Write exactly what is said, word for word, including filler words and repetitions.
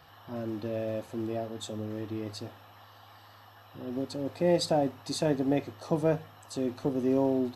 and uh, from the outlets on the radiator. Uh, but okay, so I decided to make a cover to cover the old